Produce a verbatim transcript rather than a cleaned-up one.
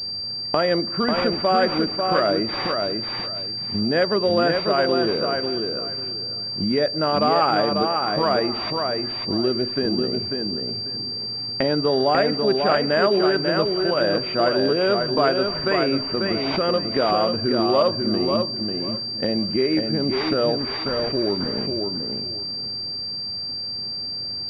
I am crucified, I am crucified with Christ. Christ. Nevertheless, Nevertheless I, live. I live. Yet not, Yet I, not but I, Christ, Christ liveth in, liveth in me. And the life, and the which, life I now which I now live in the flesh, in the flesh I live, I live by the faith, by the faith of the Son of God, who, God, loved, who me, loved me and gave, and himself, gave himself for me. For me.